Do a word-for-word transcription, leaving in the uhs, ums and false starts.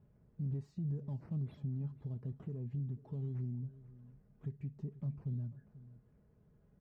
Il décide enfin de s'unir pour attaquer la ville de Quaruzim, réputée imprenable.